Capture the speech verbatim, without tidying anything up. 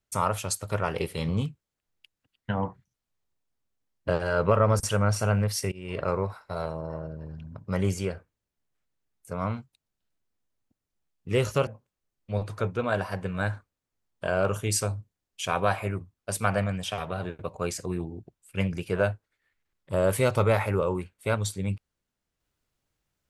ما اعرفش استقر على ايه، فاهمني؟ اه. آه بره مصر مثلا نفسي اروح آه ماليزيا. تمام. ليه اخترت؟ متقدمة الى حد ما، آه رخيصة، شعبها حلو، اسمع دايما ان شعبها بيبقى كويس قوي وفريندلي كده. آه فيها طبيعة حلوة قوي، فيها مسلمين